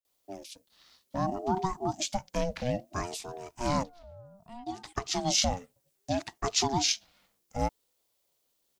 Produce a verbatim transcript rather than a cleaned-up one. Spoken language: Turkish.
olsun. Yani orada o işte ilk ben sana eğer ilk açılışı, ilk açılış